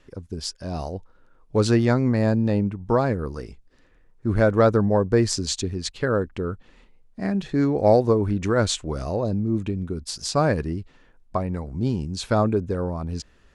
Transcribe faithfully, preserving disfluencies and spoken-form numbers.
of this L was a young man named Brierly, who had rather more basis to his character, and who, although he dressed well and moved in good society, by no means founded thereon his